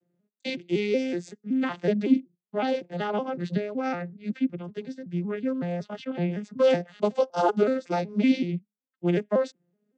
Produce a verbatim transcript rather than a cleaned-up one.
It is not that deep, right? And I don't understand why you people don't think it's that deep. Wear your mask, wash your hands. But, but for others like me, when it first